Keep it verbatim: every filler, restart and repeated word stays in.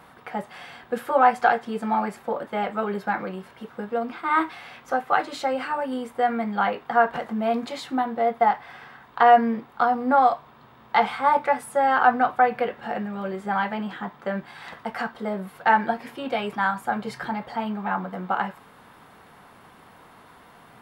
because before I started to use them I always thought that rollers weren't really for people with long hair. So I thought I'd just show you how I use them and like how I put them in. Just remember that um, I'm not a hairdresser, I'm not very good at putting the rollers in. I've only had them a couple of, um, like a few days now, so I'm just kind of playing around with them, but I've